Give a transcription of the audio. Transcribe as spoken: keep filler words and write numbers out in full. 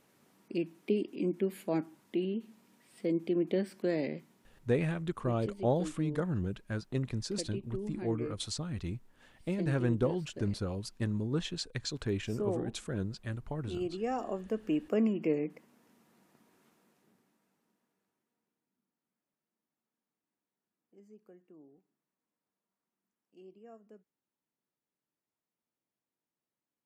eighty into forty centimeters square. They have decried all free government as inconsistent with the order of society, and have indulged square. themselves in malicious exultation so, over its friends and partisans. Area of the paper needed is equal to area of the